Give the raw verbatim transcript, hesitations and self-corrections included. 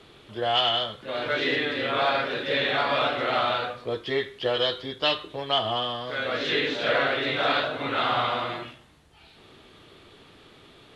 क्वचिच्चरति तत्पुनः